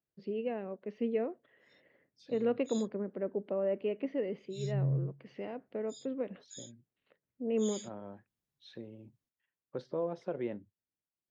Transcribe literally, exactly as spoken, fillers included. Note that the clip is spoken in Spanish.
siga o qué sé yo, es lo Sí. que como que me preocupa, o de aquí a que se decida o lo que sea, pero, pues, bueno, Sí. ni modo. Ay, sí. Pues todo va a estar bien.